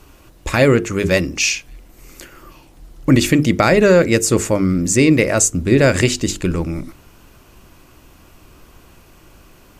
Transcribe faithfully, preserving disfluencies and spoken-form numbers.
Pirate Revenge. Und ich finde die beide jetzt so vom Sehen der ersten Bilder richtig gelungen.